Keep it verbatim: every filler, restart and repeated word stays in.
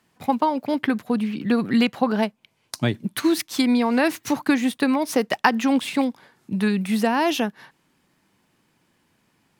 prend pas en compte le produit, le, les progrès. Oui. Tout ce qui est mis en œuvre pour que justement cette adjonction de, d'usage